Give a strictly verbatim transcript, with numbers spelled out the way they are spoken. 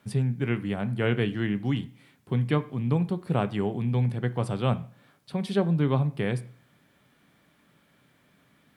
연세인들을 위한 열배 유일무이 본격 운동 토크 라디오 운동 대백과사전 청취자분들과 함께